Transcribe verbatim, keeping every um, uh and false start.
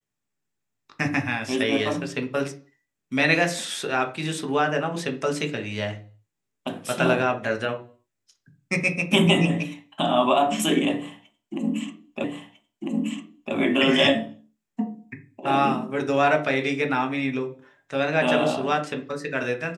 एक सही है पेपर। Sir, simple. मैंने कहा स- आपकी जो शुरुआत है ना वो सिंपल से करी जाए, पता अच्छा। लगा आप डर जाओ। हाँ बात सही है। कभी डर जाए। हाँ, फिर दोबारा पहेली के नाम ही नहीं लो। तो मैंने कहा चलो हाँ शुरुआत सिंपल से कर देते हैं।